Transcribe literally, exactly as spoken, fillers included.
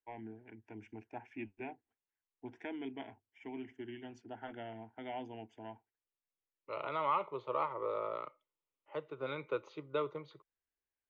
آه، م- انت مش مرتاح فيه ده، وتكمل بقى شغل الفريلانس ده. حاجة حاجة عظمة بصراحة. فانا معاك بصراحه ب- حته ان انت تسيب ده وتمسك